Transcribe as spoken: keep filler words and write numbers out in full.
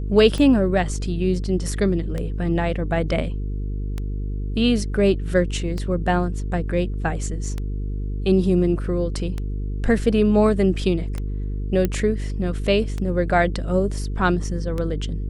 waking or rest he used indiscriminately by night or by day. These great virtues were balanced by great vices: inhuman cruelty, perfidy more than Punic, no truth, no faith, no regard to oaths, promises, or religion.